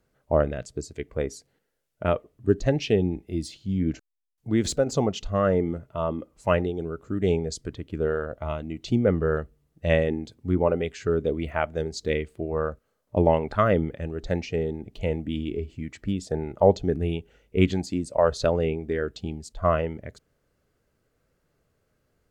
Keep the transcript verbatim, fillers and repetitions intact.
are in that specific place. Uh, retention is huge. We've spent so much time um, finding and recruiting this particular uh, new team member, and we want to make sure that we have them stay for a long time, and retention can be a huge piece. And ultimately, agencies are selling their team's time.